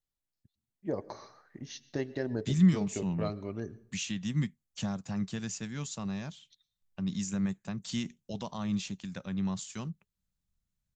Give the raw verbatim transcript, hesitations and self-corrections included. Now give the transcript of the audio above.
Yok. Hiç denk gelmedim. Bilmiyor Yok musun yok onu? Brango ne? Bir şey değil mi? Kertenkele seviyorsan eğer hani izlemekten ki o da aynı şekilde animasyon.